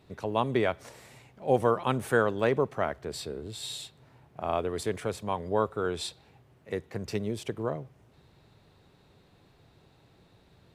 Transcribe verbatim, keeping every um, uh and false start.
in Colombia over unfair labor practices. Uh, there was interest among workers. It continues to grow.